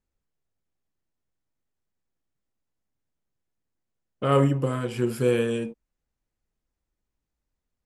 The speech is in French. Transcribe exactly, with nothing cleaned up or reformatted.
Ah oui, bah, je vais